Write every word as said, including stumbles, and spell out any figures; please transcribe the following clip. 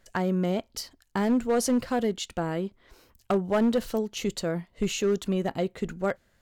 I met and was encouraged by a wonderful tutor who showed me that I could work